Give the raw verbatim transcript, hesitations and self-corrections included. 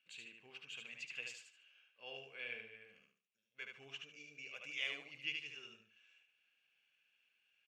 til påsken som antikrist, og øh, hvad påsken egentlig, og det er jo i virkeligheden